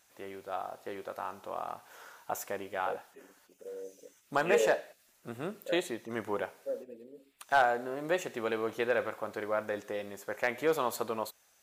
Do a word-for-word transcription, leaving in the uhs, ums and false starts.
ti aiuta, ti aiuta tanto a, a scaricare. Ma invece... Uh-huh. Sì, sì, dimmi pure. No, dimmi, dimmi. Ah, invece ti volevo chiedere per quanto riguarda il tennis, perché anche io sono stato uno